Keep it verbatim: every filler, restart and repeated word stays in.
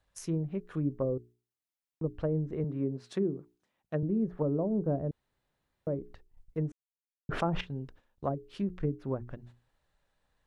seen hickory bows, the Plains Indians too, and these were longer and straight, in fashioned like Cupid's weapon.